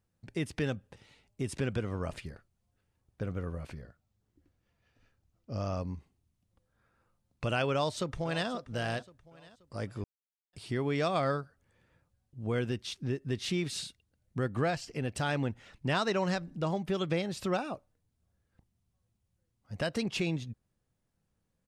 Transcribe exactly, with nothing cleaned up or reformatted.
it's been a it's been a bit of a rough year. Been a bit of a rough year. Um, but I would also point also out point, that, point out, like, here we are, where the, the the Chiefs regressed in a time when now they don't have the home field advantage throughout. That thing changed